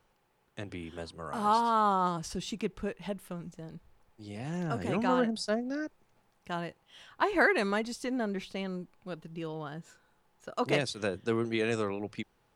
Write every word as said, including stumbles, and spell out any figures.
and be mesmerized. Ah, so she could put headphones in. Yeah. Okay, you don't got remember it. him saying that? Got it. I heard him. I just didn't understand what the deal was. So okay. Yeah, so that there wouldn't be any other little people